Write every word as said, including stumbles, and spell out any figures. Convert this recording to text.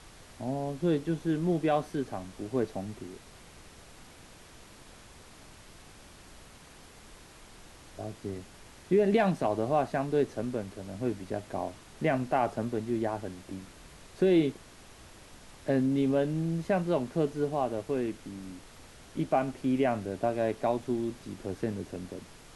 哦，所以就是目标市场不会重叠。了解。因为量少的话，相对成本可能会比较高，量大成本就压很低。所以，嗯、呃，你们像这种客制化的会比一般批量的大概高出几 percent 的成本。